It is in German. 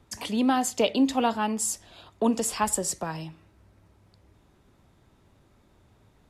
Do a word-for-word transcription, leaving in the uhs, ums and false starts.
des Klimas, der Intoleranz und des Hasses bei.